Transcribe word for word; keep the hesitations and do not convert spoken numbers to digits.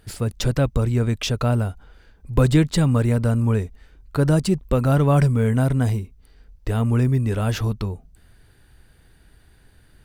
स्वच्छता पर्यवेक्षकाला बजेटच्या मर्यादांमुळे कदाचित पगारवाढ मिळणार नाही, त्यामुळे मी निराश होतो.